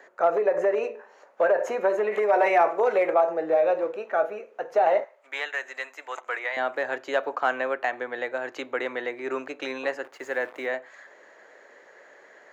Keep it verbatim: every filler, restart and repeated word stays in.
काफ़ी लग्जरी और अच्छी फैसिलिटी वाला ही आपको लेट बाथ मिल जाएगा, जो कि काफ़ी अच्छा है। बीएल रेजिडेंसी बहुत बढ़िया है, यहाँ पे हर चीज़ आपको खाने वो टाइम पे मिलेगा, हर चीज़ बढ़िया मिलेगी, रूम की क्लीननेस अच्छी से रहती है।